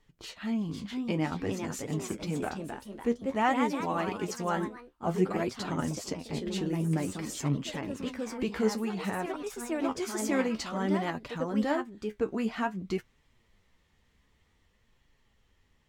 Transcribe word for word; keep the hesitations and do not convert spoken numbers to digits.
change, change in our business in, our business in, September. in September. But, but that, that is why it's one, one of the great times to actually make some change. Because we because have, we have not necessarily, not necessarily time in our calendar, but we have different